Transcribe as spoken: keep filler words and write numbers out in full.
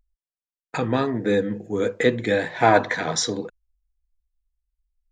Among them were Edgar Hardcastle